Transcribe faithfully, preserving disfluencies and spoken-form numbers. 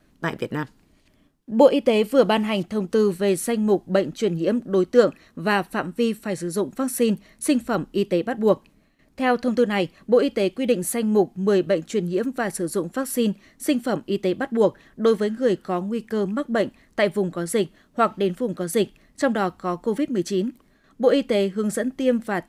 tại Việt Nam. Bộ Y tế vừa ban hành thông tư về danh mục bệnh truyền nhiễm, đối tượng và phạm vi phải sử dụng vaccine, sinh phẩm y tế bắt buộc. Theo thông tư này, Bộ Y tế quy định danh mục mười bệnh truyền nhiễm và sử dụng vaccine, sinh phẩm y tế bắt buộc đối với người có nguy cơ mắc bệnh tại vùng có dịch hoặc đến vùng có dịch, trong đó có covid mười chín. Bộ Y tế hướng dẫn tiêm và